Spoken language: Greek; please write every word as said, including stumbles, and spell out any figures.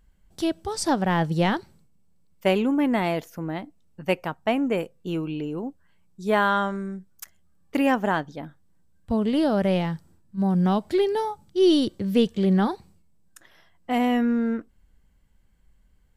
Και πόσα βράδια? Θέλουμε να έρθουμε δεκαπέντε Ιουλίου για τρία βράδια. Πολύ ωραία. Μονόκλινο ή δίκλινο? Ε,